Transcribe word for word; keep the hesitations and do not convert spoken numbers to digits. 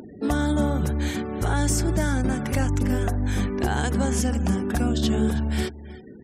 Malo pasudaná katka, tá dva zrna kroča.